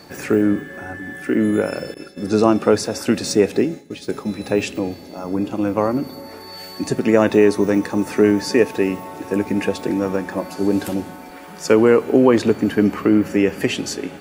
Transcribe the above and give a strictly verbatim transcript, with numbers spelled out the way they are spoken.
through, um, through uh, the design process through to C F D, which is a computational uh, wind tunnel environment. And typically ideas will then come through C F D. If they look interesting, they'll then come up to the wind tunnel. So we're always looking to improve the efficiency